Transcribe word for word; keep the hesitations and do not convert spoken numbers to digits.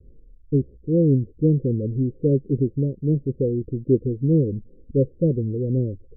A strange gentleman, he says it is not necessary to give his name, was suddenly announced.